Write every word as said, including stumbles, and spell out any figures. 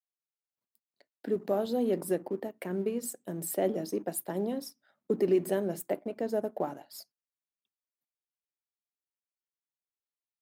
Proposa i executa canvis en celles i pestanyes utilitzant les tècniques adequades.